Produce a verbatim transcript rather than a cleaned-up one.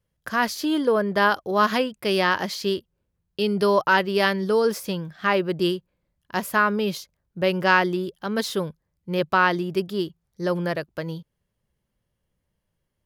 ꯈꯥꯁꯤ ꯂꯣꯟꯗ ꯋꯥꯍꯩ ꯀꯌꯥ ꯑꯁꯤ ꯏꯟꯗꯣ ꯑꯥꯔꯤꯌꯥꯟ ꯂꯣꯜꯁꯤꯡ ꯍꯥꯏꯕꯗꯤ ꯑꯁꯥꯃꯤꯖ, ꯕꯦꯡꯒꯥꯂꯤ ꯑꯃꯁꯨꯡ ꯅꯦꯄꯥꯂꯤꯗꯒꯤ ꯂꯧꯅꯔꯛꯄꯅꯤ꯫